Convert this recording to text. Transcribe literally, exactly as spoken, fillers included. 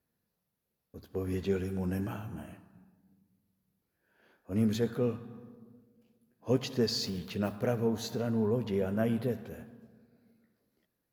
Odpověděli mu, nemáme. On jim řekl, hoďte síť na pravou stranu lodi a najdete.